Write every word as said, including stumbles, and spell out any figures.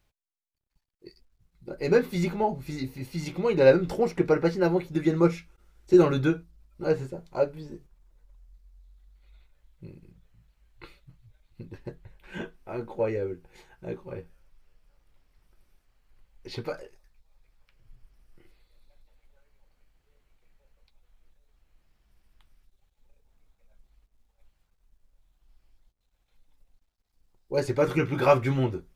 Et même physiquement, phys- physiquement, il a la même tronche que Palpatine avant qu'il devienne moche. Tu sais, dans le deux. Ouais, c'est ça, abusé. Incroyable, incroyable. Je sais pas. Ouais, c'est pas le truc le plus grave du monde.